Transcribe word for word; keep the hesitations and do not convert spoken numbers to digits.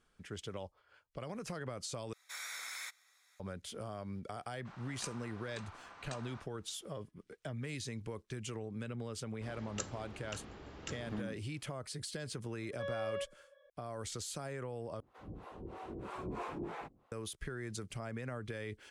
interest at all. But I want to talk about solid development. Um, I, I recently read Cal Newport's uh, amazing book, Digital Minimalism. We had him on the podcast, and uh, he talks extensively about our societal uh, those periods of time in our day